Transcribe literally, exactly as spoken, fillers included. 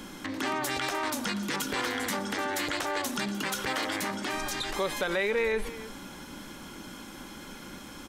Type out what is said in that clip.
Costa Alegre es